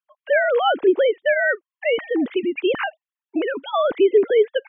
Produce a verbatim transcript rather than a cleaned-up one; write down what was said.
There are laws in place. There are based in C B P have, you know, policies in place to